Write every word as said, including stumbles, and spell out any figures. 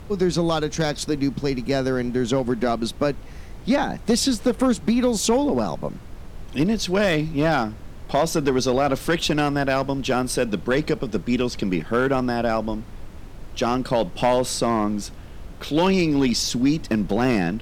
Well, there's a lot of tracks they do play together, and there's overdubs, but yeah, this is the first Beatles solo album. In its way, yeah. Paul said there was a lot of friction on that album. John said the breakup of the Beatles can be heard on that album. John called Paul's songs cloyingly sweet and bland,